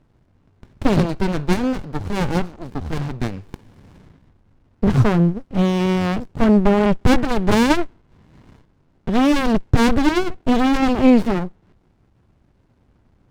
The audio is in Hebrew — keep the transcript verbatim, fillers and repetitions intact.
כן, ניתן הבן, בוכה הרב ובוכה הבן. נכון. Cuando el padre ve, ríe el padre y ríe el hijo.